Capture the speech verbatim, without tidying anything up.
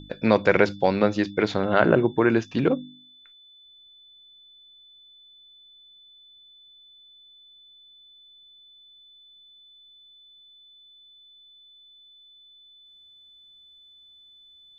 no te respondan si es personal, algo por el estilo.